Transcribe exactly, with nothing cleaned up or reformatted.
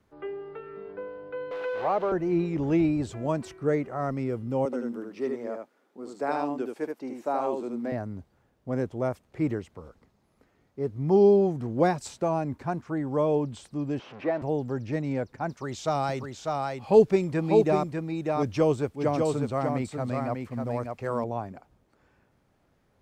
Robert E. Lee's once great Army of Northern Virginia was down to fifty thousand men when it left Petersburg. It moved west on country roads through this gentle Virginia countryside, countryside hoping to meet, hoping up, to meet up with Joseph with Johnson's, Johnson's army Johnson's coming army up from coming North up Carolina.